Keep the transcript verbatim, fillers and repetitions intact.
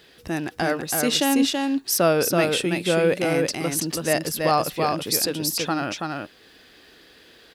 Than a, recession. a recession. So, so make sure you make go, sure you go and, and listen to that as well if you're interested in trying to trying to